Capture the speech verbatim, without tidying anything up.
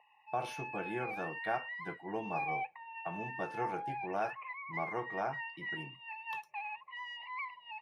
Part superior del cap de color marró, amb un patró reticular marró clar i prim.